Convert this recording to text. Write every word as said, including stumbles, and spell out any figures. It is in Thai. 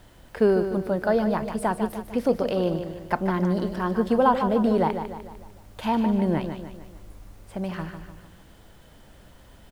คือคุณเฟิร์นก็ยังอยากที่จะพิสูจน์ตัวเองกับงานนี้อีกครั้งคือคิดว่าเราทำได้ดีแหละแค่มันเหนื่อยใช่ไหมคะ